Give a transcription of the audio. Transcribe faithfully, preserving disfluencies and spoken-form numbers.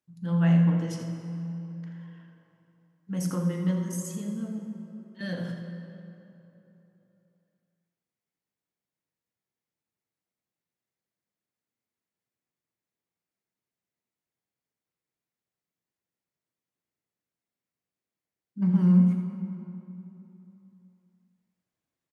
Não vai acontecer. Mas comer melancia não. Hã. Uhum.